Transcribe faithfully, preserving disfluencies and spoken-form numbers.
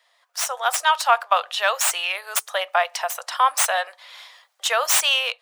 So let's now talk about Josie, who's played by Tessa Thompson. Josie